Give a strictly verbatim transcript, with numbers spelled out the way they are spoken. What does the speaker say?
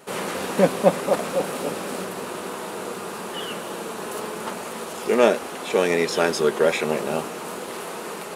They're not showing any signs of aggression right now.